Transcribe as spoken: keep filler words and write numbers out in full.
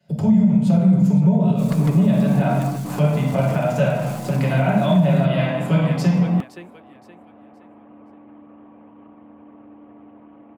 Og på julen, så har vi jo formået at kombinere den her frygtelige podcast her, som generelt omhandler ja, frygtelige ting.